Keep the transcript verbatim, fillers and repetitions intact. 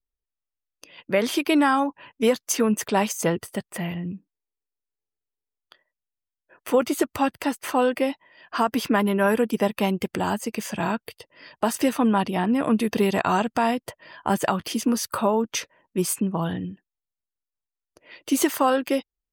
Welche genau, wird sie uns gleich selbst erzählen. Vor dieser Podcast-Folge habe ich meine neurodivergente Blase gefragt, was wir von Marianne und über ihre Arbeit als Autismus-Coach wissen wollen. Diese Folge